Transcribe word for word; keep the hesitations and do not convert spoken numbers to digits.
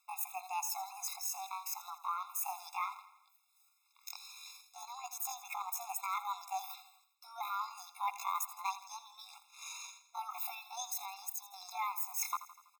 Essa recreación es forcera som barn ser i dag. Det er nogle af de ting, vi kommer til at snakke om i dag. Du er havnet i podcasten Ring Hjem Emil, hvor du kan følge med i journalisten Emil Jørgensens